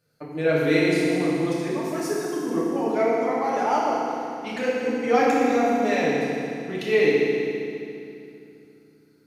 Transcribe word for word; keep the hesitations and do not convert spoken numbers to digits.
A primeira vez, uma, duas, três, não foi sendo duro. Pô, o cara trabalhava e, e o pior é que ele ganhava o mérito. Porque